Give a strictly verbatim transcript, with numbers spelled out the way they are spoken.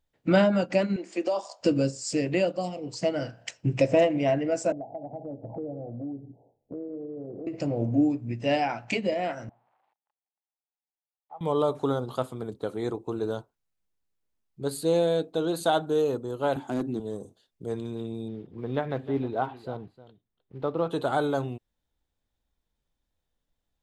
مهما كان في ضغط بس ليا ظهر وسند. انت فاهم يعني، مثلا لو حاجه حصلت اخويا موجود، إيه، انت موجود بتاع كده يعني. عم والله كلنا بنخاف من التغيير وكل ده. بس التغيير ساعات بي- بيغير حياتنا من من من اللي احنا فيه للأحسن. انت تروح تتعلم